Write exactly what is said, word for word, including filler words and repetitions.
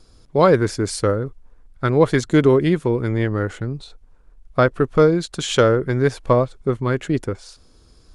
Why this is so, and what is good or evil in the emotions, I propose to show in this part of my treatise.